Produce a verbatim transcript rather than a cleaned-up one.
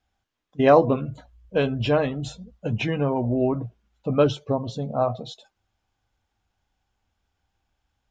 The album earned James a Juno Award for Most Promising Artist.